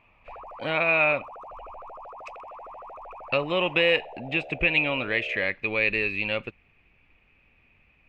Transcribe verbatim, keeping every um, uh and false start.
Uh, a little bit, just depending on the racetrack, the way it is, you know, if it's